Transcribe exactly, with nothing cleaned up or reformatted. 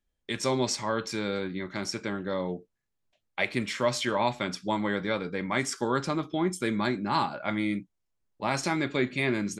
it's almost hard to, you know, kind of sit there and go, I can trust your offense one way or the other. They might score a ton of points. They might not. I mean, last time they played Cannons,